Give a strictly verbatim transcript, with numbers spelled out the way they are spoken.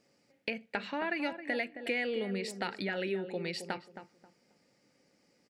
että harjoittele kellumista ja liukumista.